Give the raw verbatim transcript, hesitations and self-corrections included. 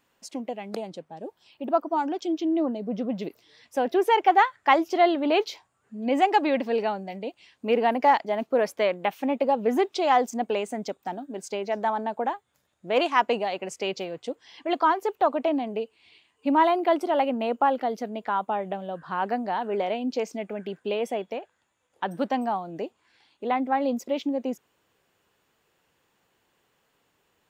ఉంటే రండి అని చెప్పారు. ఇటుపక్క పాండ్లో చిన్న చిన్నవి ఉన్నాయి, బుజ్జు బుజ్జువి. సో చూసారు కదా కల్చరల్ విలేజ్, నిజంగా బ్యూటిఫుల్గా ఉందండి. మీరు కనుక జనక్పూర్ వస్తే డెఫినెట్గా విజిట్ చేయాల్సిన ప్లేస్ అని చెప్తాను. మీరు స్టే చేద్దామన్నా కూడా వెరీ హ్యాపీగా ఇక్కడ స్టే చేయొచ్చు. వీళ్ళ కాన్సెప్ట్ ఒకటేనండి, హిమాలయన్ కల్చర్ అలాగే నేపాల్ కల్చర్ని కాపాడడంలో భాగంగా వీళ్ళు అరేంజ్ చేసినటువంటి ప్లేస్ అయితే అద్భుతంగా ఉంది. ఇలాంటి వాళ్ళని ఇన్స్పిరేషన్గా తీసు